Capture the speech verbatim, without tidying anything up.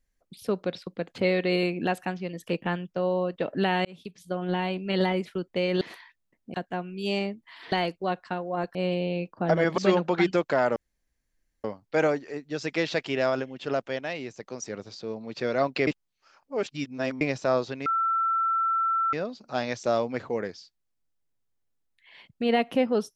Súper, súper chévere las canciones que cantó. Yo, la de Hips Don't Lie me la disfruté, la también, la de Waka Waka, eh, A ¿cuál mí me otra? pareció un Bueno, cuando, poquito caro, pero eh, yo sé que Shakira vale mucho la pena y este concierto estuvo muy chévere, aunque en Estados Unidos han estado mejores. mira que justo